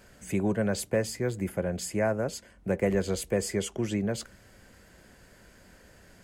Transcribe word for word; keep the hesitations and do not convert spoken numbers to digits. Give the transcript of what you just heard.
Figuren espècies diferenciades d'aquelles espècies cosines